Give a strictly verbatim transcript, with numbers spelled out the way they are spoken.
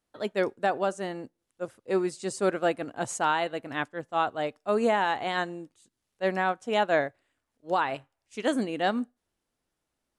like there that wasn't the, it was just sort of like an aside, like an afterthought, like, oh yeah, and they're now together. Why? She doesn't need him.